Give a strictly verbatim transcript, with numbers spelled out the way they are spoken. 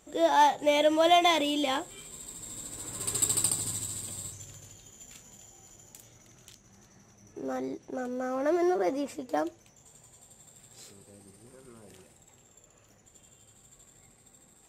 നേരം പോലെ അറിയില്ല. നന്നാവണമെന്ന് പ്രതീക്ഷിക്കാം.